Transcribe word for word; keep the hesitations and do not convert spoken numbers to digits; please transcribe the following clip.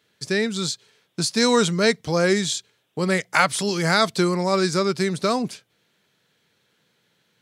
teams is the Steelers make plays when they absolutely have to, and a lot of these other teams don't.